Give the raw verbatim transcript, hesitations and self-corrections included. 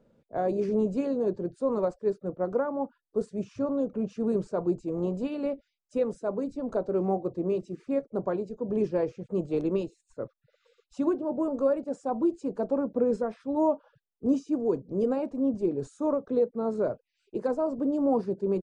еженедельную традиционную воскресную программу, посвященную ключевым событиям недели, тем событиям, которые могут иметь эффект на политику ближайших недель и месяцев. Сегодня мы будем говорить о событии, которое произошло не сегодня, не на этой неделе, сорок лет назад, и, казалось бы, не может иметь